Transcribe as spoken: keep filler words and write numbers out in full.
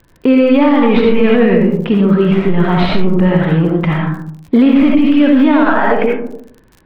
Il y a les généreux qui nourrissent leur haché au beurre et au thym, les épicuriens avec